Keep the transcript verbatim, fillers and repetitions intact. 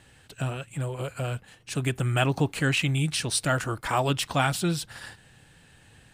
Uh, you know, uh, uh, she'll get the medical care she needs. She'll start her college classes.